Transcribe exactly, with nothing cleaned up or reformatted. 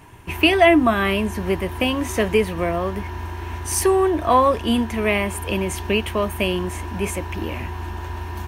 We fill our minds with the things of this world. Soon all interest in spiritual things disappear.